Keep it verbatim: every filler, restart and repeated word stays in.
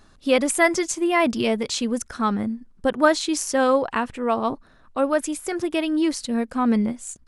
He had assented to the idea that she was common, but was she so, after all, or was he simply getting used to her commonness?